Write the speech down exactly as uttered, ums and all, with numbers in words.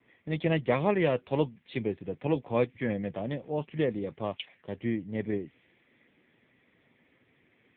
이렇게나 야갈이야 돌업 집에서다 돌업 거주에면 다니 오스트레일리아 파 가두 네베